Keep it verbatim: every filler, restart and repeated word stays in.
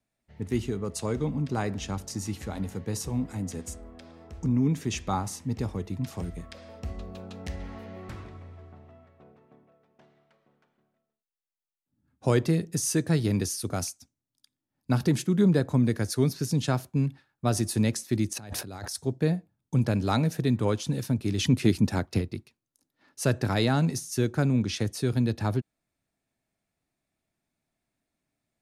mit welcher Überzeugung und Leidenschaft sie sich für eine Verbesserung einsetzt. Und nun viel Spaß mit der heutigen Folge. Heute ist Silka Jendes zu Gast. Nach dem Studium der Kommunikationswissenschaften war sie zunächst für die Zeit Verlagsgruppe und dann lange für den Deutschen Evangelischen Kirchentag tätig. Seit drei Jahren ist Silka nun Geschäftsführerin der Tafel